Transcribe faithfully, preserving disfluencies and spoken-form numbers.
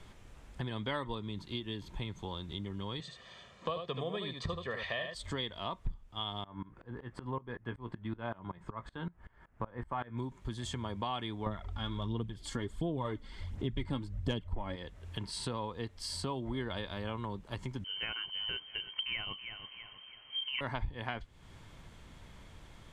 I mean, unbearable, it means it is painful in, in your noise. But the moment you tilt your head straight up, um, it's a little bit difficult to do that on my Thruxton. But if I move, position my body where I'm a little bit straightforward, it becomes dead quiet. And so it's so weird. I, I don't know. I think that... Or have, it have